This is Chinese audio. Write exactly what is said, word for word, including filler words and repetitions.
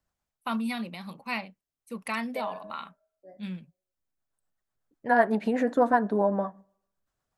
放冰箱里面很快就干掉了嘛。嗯，那你平时做饭多吗？